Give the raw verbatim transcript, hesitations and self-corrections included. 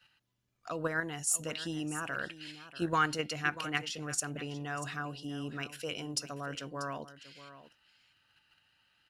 awareness that he mattered. He wanted to have connection with somebody and know how he might fit into the larger world.